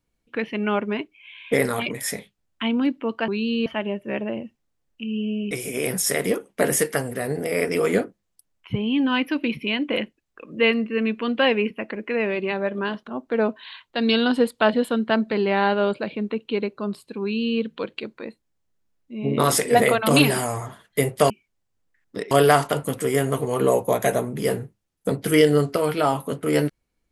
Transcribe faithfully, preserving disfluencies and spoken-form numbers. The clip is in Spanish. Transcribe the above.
que es enorme. Hay, Enorme, sí. hay muy pocas áreas verdes. Y Eh, ¿En serio? Parece tan grande, digo yo. sí, no hay suficientes. Desde mi punto de vista, creo que debería haber más, ¿no? Pero también los espacios son tan peleados, la gente quiere construir porque, pues, No eh, sé, la en todos economía. lados, en to- en todos lados están construyendo como locos, acá también. Construyendo en todos lados, construyendo.